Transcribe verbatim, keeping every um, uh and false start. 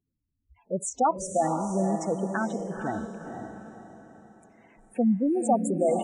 It stops burning when you take it out of the flame. From these observations,